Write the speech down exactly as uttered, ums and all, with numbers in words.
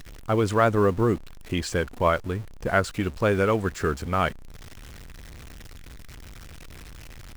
"I was rather a brute," he said quietly, "to ask you to play that overture tonight."